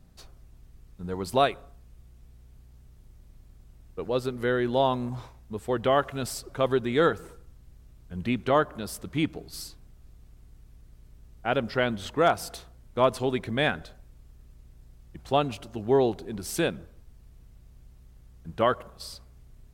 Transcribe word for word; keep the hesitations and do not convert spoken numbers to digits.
and there was light. But it wasn't very long before darkness covered the earth, and deep darkness the peoples. Adam transgressed God's holy command. He plunged the world into sin and darkness.